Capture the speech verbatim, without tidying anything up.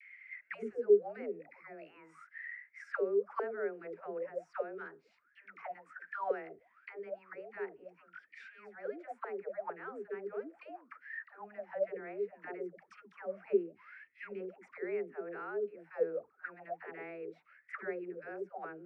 This is a woman who is so clever and we're told has so much independence of thought. And then you read that and you think she's really just like everyone else. And I don't think a woman of her generation, that is a particularly unique experience. I would argue for women of that age, it's a very universal one.